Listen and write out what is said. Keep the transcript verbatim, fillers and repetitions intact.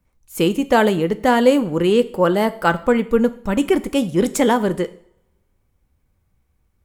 செய்தித்தாளை எடுத்தாலே ஒரே கொலை, கற்பழிப்புன்னு படிக்கிறதுக்கே எரிச்சலா வருது.